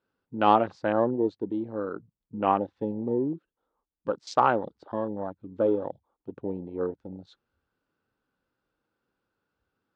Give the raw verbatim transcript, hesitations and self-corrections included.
Not a sound was to be heard, not a thing moved, but silence hung like a veil between the earth and the sky.